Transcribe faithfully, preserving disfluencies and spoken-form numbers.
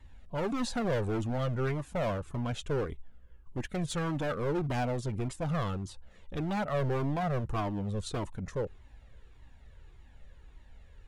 All this, however, is wandering afar from my story, which concerns our early battles against the Huns and not our more modern problems of self-control.